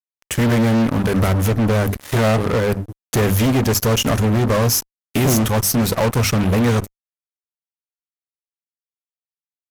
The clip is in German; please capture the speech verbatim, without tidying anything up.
Tübingen und in Baden-Württemberg ja, äh, der Wiege des deutschen Automobilbaus ist mhm. trotzdem das Auto schon längere